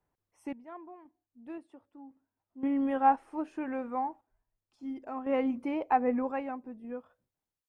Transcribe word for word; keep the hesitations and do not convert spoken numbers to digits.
C'est bien bon, deux surtout, murmura Fauchelevent, qui, en réalité, avait l'oreille un peu dure.